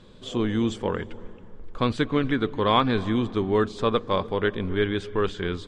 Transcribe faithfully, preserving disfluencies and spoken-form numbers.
so use for it. Consequently, the Quran has used the word sadaqah for it in various verses,